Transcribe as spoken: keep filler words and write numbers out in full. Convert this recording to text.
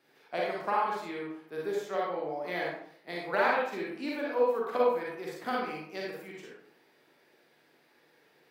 I can promise you that this struggle will end, and gratitude, even over COVID, is coming in the future.